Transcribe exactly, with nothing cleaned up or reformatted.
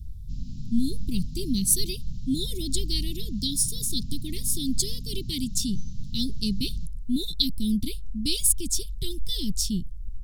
ମୁଁ ପ୍ରତି ମାସରେ ମୋ ରୋଜଗାରର ଦଶ ଶତକଡ଼ା ସଞ୍ଚୟ କରିପାରିଛି ଆଉ ଏବେ ମୋ ଆକାଉଣ୍ଟରେ ବେଶ୍ କିଛି ଟଙ୍କା ଅଛି।